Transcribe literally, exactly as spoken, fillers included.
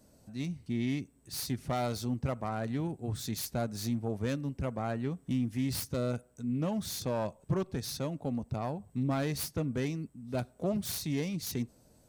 que se faz um trabalho ou se está desenvolvendo um trabalho em vista não só proteção como tal, mas também da consciência